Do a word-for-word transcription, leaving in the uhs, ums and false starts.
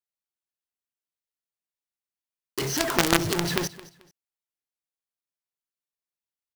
It segues into a